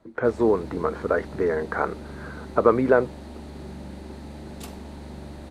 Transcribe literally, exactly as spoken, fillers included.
Person, die man vielleicht wählen kann. Aber Milan